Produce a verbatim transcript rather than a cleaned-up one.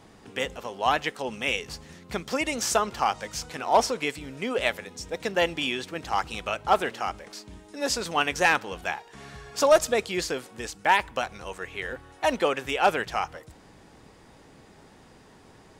bit of a logical maze. Completing some topics can also give you new evidence that can then be used when talking about other topics, and this is one example of that. So let's make use of this back button over here and go to the other topic.